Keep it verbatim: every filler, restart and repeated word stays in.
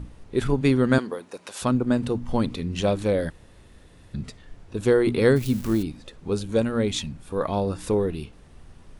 It will be remembered that the fundamental point in Javert, the very air he breathed, was veneration for all authority.